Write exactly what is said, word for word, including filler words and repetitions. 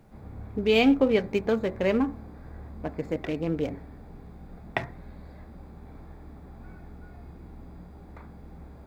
bien cubiertitos de crema para que se peguen bien.